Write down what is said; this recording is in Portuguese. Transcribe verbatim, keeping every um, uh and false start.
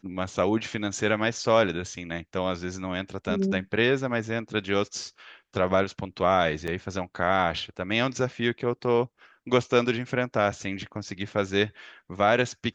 uma saúde financeira mais sólida, assim, né? Então, às vezes não entra tanto da Sim. empresa, mas entra de outros trabalhos pontuais, e aí fazer um caixa. Também é um desafio que eu tô gostando de enfrentar, assim, de conseguir fazer várias, pe-